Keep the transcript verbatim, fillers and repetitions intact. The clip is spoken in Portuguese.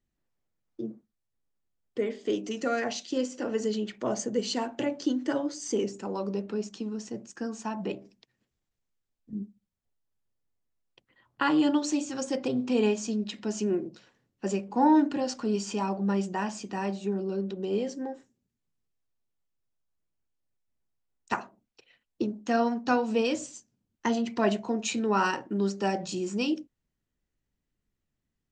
Perfeito. Então, eu acho que esse talvez a gente possa deixar para quinta ou sexta, logo depois que você descansar bem. Aí eu não sei se você tem interesse em, tipo assim, fazer compras, conhecer algo mais da cidade de Orlando mesmo. Tá. Então, talvez a gente pode continuar nos da Disney.